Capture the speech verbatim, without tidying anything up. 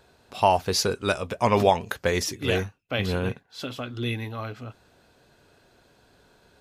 half is a little bit on a wonk, basically. Yeah, basically. Right. So it's like leaning over.